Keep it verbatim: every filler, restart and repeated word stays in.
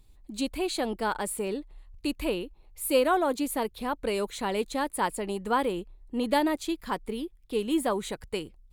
जिथे शंका असेल तिथे सेरॉलॉजीसारख्या प्रयोगशाळेच्या चाचणीद्वारे निदानाची खात्री केली जाऊ शकते.